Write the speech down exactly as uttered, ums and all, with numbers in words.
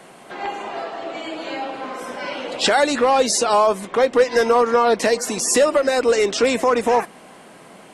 Charlie Grice of Great Britain and Northern Ireland takes the silver medal in three forty-four.